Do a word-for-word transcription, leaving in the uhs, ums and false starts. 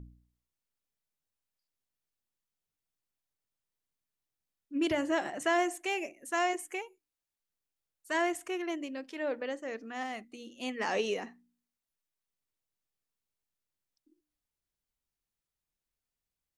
Mira, sa- ¿sabes qué? ¿Sabes qué? ¿Sabes qué, Glendy? No quiero volver a saber nada de ti en la vida.